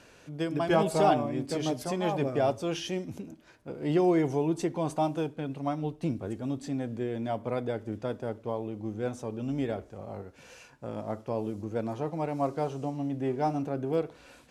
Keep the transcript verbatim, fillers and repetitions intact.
de, de mai mulți ani, și ține și de piață și e o evoluție constantă pentru mai mult timp, adică nu ține de, neapărat de activitatea actualului guvern sau de numirea actualului guvern. Așa cum a remarcat și domnul Midegan, într-adevăr,